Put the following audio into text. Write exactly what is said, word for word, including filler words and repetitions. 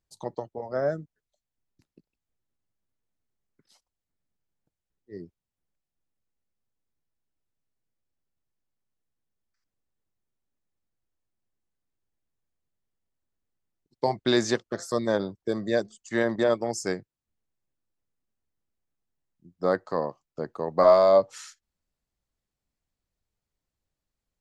contemporaine. Et ton plaisir personnel, t'aimes bien, tu aimes bien danser. D'accord, d'accord. Bah,